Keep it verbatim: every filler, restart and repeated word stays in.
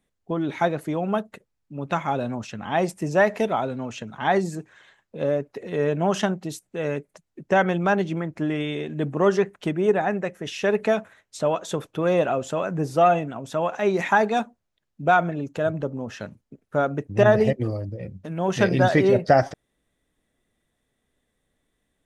كل حاجة في يومك متاحة على نوشن. عايز تذاكر على نوشن، عايز نوشن تعمل مانجمنت لبروجكت كبير عندك في الشركة، سواء سوفت وير او سواء ديزاين او سواء اي حاجة، بعمل الكلام ده بنوشن. ده ده فبالتالي حلو ده. النوشن ده الفكرة ايه؟ بتاعت